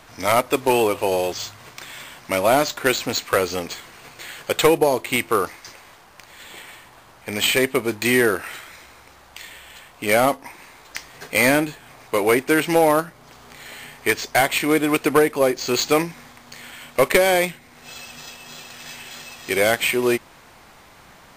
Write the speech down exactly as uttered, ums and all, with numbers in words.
not the bullet holes. My last Christmas present, a tow ball keeper in the shape of a deer. Yeah, and, but wait, there's more. It's actuated with the brake light system. Okay. It actually